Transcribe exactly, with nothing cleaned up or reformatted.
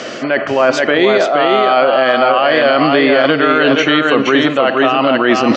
Nick Gillespie, uh, and I am the editor-in-chief of Reason dot com and Reason